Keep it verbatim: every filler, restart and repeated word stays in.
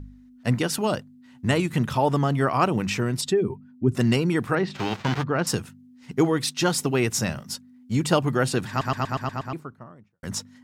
And guess what? Now you can call them on your auto insurance too with the Name Your Price tool from Progressive. It works just the way it sounds. You tell Progressive how, how, how, how, how for car insurance,